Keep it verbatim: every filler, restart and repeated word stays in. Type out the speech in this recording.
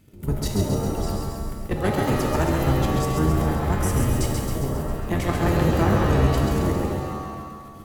with two lobes. It regulates weather features through proximity T four and provided environment T three.